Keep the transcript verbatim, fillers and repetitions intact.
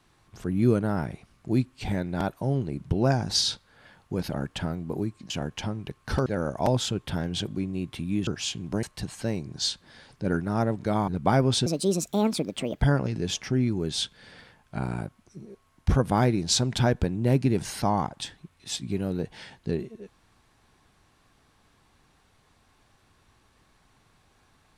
for you and I. We can not only bless with our tongue, but we use our tongue to curse. There are also times that we need to use curse and bring to things that are not of God. The Bible says that Jesus answered the tree. Apparently this tree was uh, providing some type of negative thought. You know, the the